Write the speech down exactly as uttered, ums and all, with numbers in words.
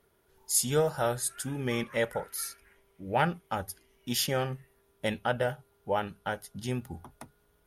Seoul has two main airports, one at Incheon and other one at Gimpo.